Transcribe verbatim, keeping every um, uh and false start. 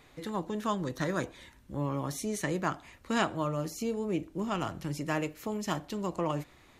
中國官方媒體為俄羅斯洗白，配合俄羅斯污蔑烏克蘭，同時大力封殺中國國內